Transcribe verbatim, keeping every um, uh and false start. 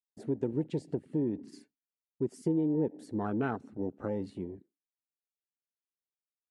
with the richest of foods. With singing lips my mouth will praise you.